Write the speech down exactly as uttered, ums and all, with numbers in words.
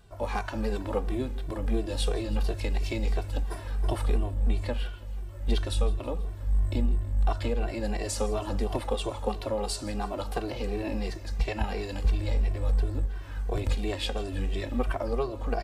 waxaa kamid ah burabiyod burabiyadaas oo ay naftarkeena keeni karta qofka inuu dhiikar jirka soo galo in aqeeran ayadana ay sababaan hadii qofkaas wax control sameeyna ama dhakhtar la xiriirin inay keenaan ayadana kaliya inay dhibaatoodu oo ay kaliya shaqada joojiyaan marka cudurrada ku